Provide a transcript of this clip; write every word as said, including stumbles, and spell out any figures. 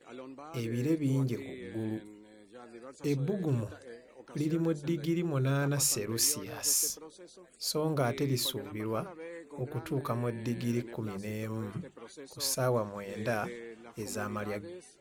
ebire bingi ku ggulu. Ebbugumu lirimu digiri munaana Celsius so ng'ate lisuubirwa okutuuka mu digiri kkumi n'emu ku ssaawa mwenda ez'amalya